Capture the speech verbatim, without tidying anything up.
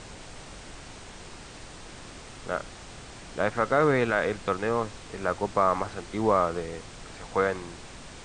Nah, la F A Cup es la- el torneo, es la copa más antigua de, que se juega en,